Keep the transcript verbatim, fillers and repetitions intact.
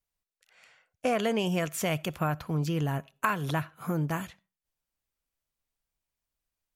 Ellen är helt säker på att hon gillar alla hundar.